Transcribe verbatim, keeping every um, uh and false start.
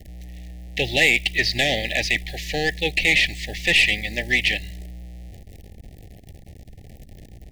The lake is known as a preferred location for fishing in the region.